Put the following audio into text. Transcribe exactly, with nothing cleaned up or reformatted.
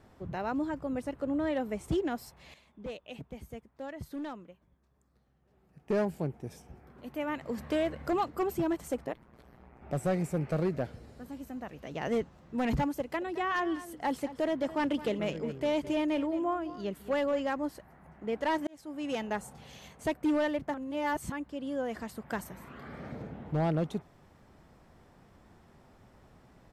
Vamos a conversar con uno de los vecinos de este sector. ¿Su nombre? Esteban Fuentes. Esteban, usted, ¿cómo, cómo se llama este sector? Pasaje Santa Rita. Pasaje Santa Rita, ya. De, bueno, estamos cercanos ya al, al sector de Juan Riquelme. Ustedes tienen el humo y el fuego, digamos, detrás de sus viviendas. ¿Se activó la alerta moneda? ¿Se han querido dejar sus casas? No, anoche